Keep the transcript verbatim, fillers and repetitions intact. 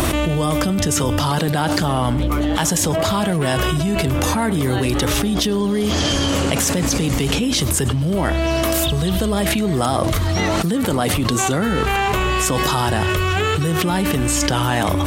Welcome to Silpada dot com. As a Silpada rep, you can party your way to free jewelry, expense-paid vacations, and more. Live the life you love. Live the life you deserve. Silpada. Live life in style.